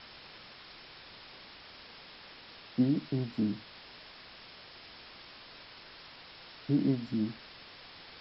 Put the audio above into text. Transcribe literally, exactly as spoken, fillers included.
E E G. E E G.